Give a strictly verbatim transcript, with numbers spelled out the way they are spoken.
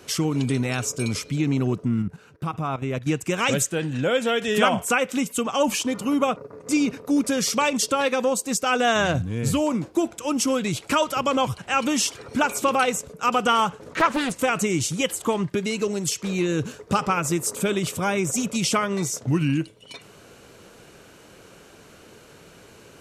Schon in den ersten Spielminuten. Papa reagiert gereizt. Was denn los heute hier? Flammt seitlich zum Aufschnitt rüber. Die gute Schweinsteigerwurst ist alle. Nee. Sohn guckt unschuldig, kaut aber noch, erwischt, Platzverweis, aber da, Kaffee fertig. Jetzt kommt Bewegung ins Spiel. Papa sitzt völlig frei, sieht die Chance. Mutti.